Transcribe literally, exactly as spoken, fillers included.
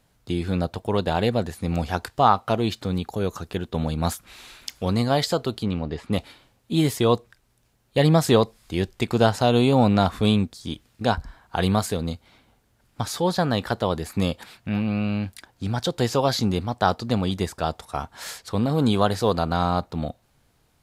っていう風なところであればですね、もう ひゃくパーセント 明るい人に声をかけると思います。お願いした時にもですね、いいですよ、やりますよって言ってくださるような雰囲気がありますよね。まあそうじゃない方はですね、うーん、今ちょっと忙しいんでまた後でもいいですかとか、そんな風に言われそうだなぁとも